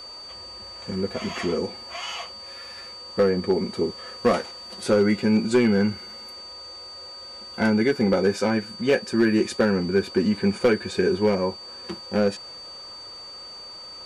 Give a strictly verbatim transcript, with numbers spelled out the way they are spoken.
Okay, look at the drill. Very important tool. Right, so we can zoom in. And the good thing about this, I've yet to really experiment with this, but you can focus it as well. Uh,